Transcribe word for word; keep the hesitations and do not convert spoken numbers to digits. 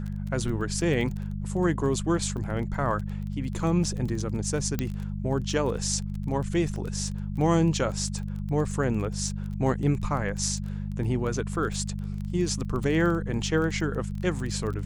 As we were saying, before he grows worse from having power, he becomes, and is of necessity, more jealous, more faithless, more unjust, more friendless, more impious than he was at first. He is the purveyor and cherisher of every sort of